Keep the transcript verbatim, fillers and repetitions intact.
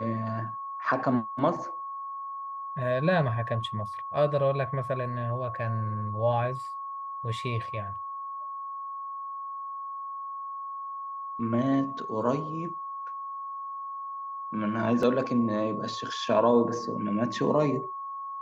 آه، حكم مصر. آه لا، ما حكمش مصر. اقدر اقول لك مثلا ان هو كان واعظ وشيخ يعني. مات قريب. ما انا عايز اقول لك ان يبقى الشيخ الشعراوي، بس هو ما ماتش قريب.